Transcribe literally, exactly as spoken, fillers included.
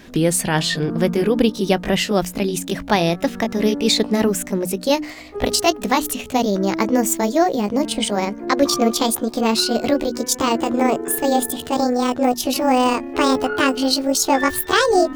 пи эс Russian. В этой рубрике я прошу австралийских поэтов, которые пишут на русском языке, прочитать два стихотворения, одно свое и одно чужое. Обычно участники нашей рубрики читают одно свое стихотворение и одно чужое поэта, также живущего в Австралии.